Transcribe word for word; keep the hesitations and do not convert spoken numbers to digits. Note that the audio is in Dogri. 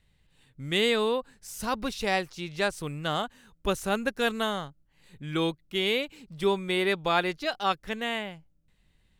में ओह् सब शैल चीजां सुनना पसंद करना आं लोकें जो मेरे बारे च आखना ऐ।